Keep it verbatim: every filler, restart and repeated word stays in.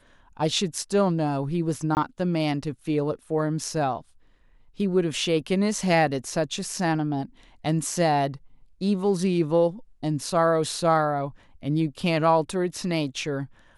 I should still know he was not the man to feel it for himself. He would have shaken his head at such a sentiment and said, "Evil's evil, and sorrow's sorrow, and you can't alter its nature."